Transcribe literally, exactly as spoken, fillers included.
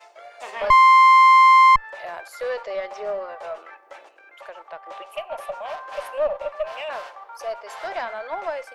Все это я делаю, скажем так, интуитивно, сама. То есть, ну, для меня вся эта история, она новая.